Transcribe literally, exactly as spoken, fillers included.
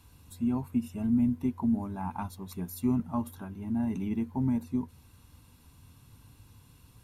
conocida oficialmente como la Asociación Australiana de Libre Comercio.